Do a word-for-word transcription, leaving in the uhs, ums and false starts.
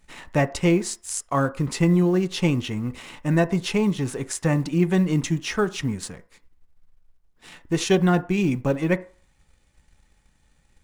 that tastes are continually changing, and that the changes extend even into church music. This should not be, but it